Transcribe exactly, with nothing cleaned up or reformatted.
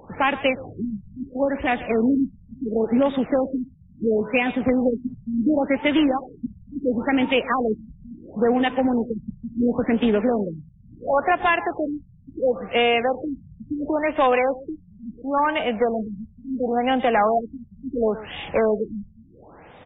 partes y fuerzas sobre los sucesos que han sucedido durante este día, precisamente Alex, de una comunicación en ese sentido. Glenda. Otra parte que eh, ver tiene sobre esta cuestión de la intervención ante la O E A, los eh,